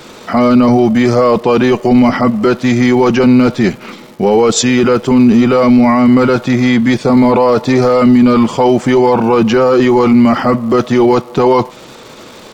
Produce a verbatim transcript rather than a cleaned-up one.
حانه بها طريق محبته وجنته، ووسيلة إلى معاملته بثمراتها من الخوف والرجاء والمحبة والتوكل.